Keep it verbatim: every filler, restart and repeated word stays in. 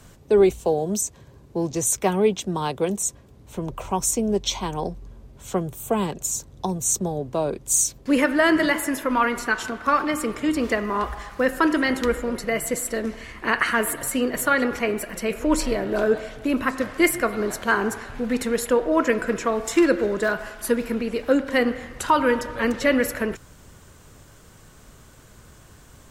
The reforms will discourage migrants from crossing the Channel from France on small boats. We have learned the lessons from our international partners, including Denmark, where fundamental reform to their system uh, has seen asylum claims at a forty-year low. The impact of this government's plans will be to restore order and control to the border so we can be the open, tolerant and generous country.